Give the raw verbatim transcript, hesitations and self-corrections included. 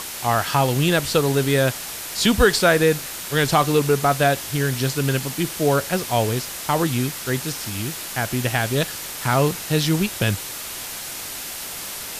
our Halloween episode, Olivia. Super excited. We're going to talk a little bit about that here in just a minute. But before, as always, how are you? Great to see you. Happy to have you. How has your week been?